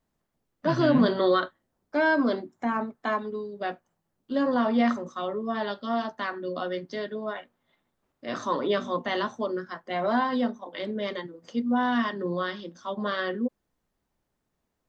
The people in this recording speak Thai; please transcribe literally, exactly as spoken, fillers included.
ก็คืออือฮึเหมือนหนูอะก็เหมือนตามตามดูแบบเรื่องราวแยกของเขาด้วยแล้วก็ตามดูอเวนเจอร์ด้วยแต่ของอย่างของแต่ละคนนะคะแต่ว่าอย่างของแอนแมนอะหนูคิดว่าหนูอะเห็นเขามาร่วม